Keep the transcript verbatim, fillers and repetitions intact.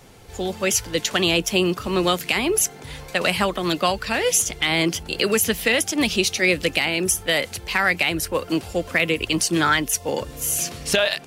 Pool hoist for the twenty eighteen Commonwealth Games that were held on the Gold Coast, and it was the first in the history of the Games that para games were incorporated into nine sports. So